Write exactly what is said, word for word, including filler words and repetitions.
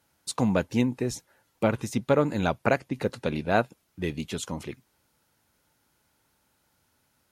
Los combatientes participaron en la práctica totalidad de dichos conflictos.